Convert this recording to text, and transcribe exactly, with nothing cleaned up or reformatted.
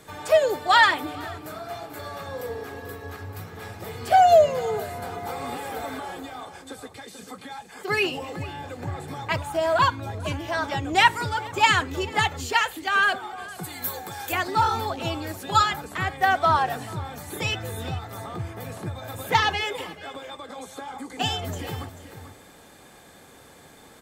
two, one. Two. Three. Exhale up, inhale down. Never look down. Keep that chest up. Get low in your squat at the bottom. Six, seven, eight,